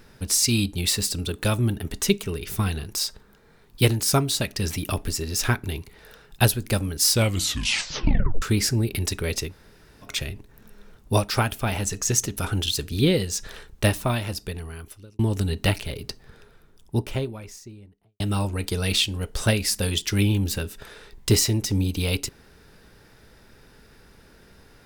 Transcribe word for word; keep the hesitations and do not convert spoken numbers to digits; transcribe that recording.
would seed new systems of government and particularly finance. Yet in some sectors the opposite is happening, as with government services increasingly integrating blockchain. While TradFi has existed for hundreds of years, DeFi has been around for little more than a decade. Will K Y C and A M L regulation replace those dreams of disintermediated